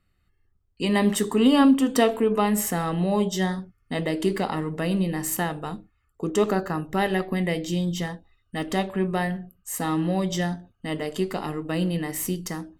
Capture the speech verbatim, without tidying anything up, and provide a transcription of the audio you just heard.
Inamchukulia mtu takriban saa moja na dakika arobaini na saba kutoka Kampala kwenda Jinja na takriban saa moja na dakika arobaini na sita